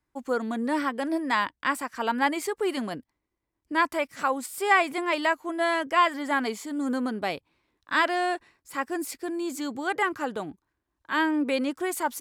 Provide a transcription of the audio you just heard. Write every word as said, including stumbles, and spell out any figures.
खाबुफोर मोन्नो हागोन होन्ना आसा खालामनानैसो फैदोंमोन, नाथाय खावसे आइजें आइलाखौनो गाज्रि जानायसो नुनो मोनबाय आरो साखोन सिखोननि जोबोद आंखाल दं। आं बेनिख्रुइ साबसिन